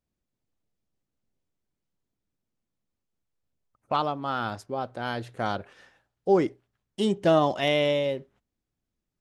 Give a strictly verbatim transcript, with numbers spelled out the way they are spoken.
Fala, Márcio. Boa tarde, cara. Oi. Então, é.